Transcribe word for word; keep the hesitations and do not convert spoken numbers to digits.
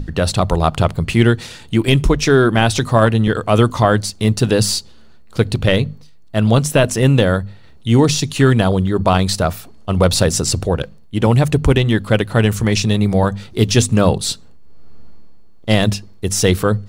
your desktop or laptop computer. You input your MasterCard and your other cards into this Click to Pay. And once that's in there, you are secure now when you're buying stuff on websites that support it. You don't have to put in your credit card information anymore. It just knows. And it's safer.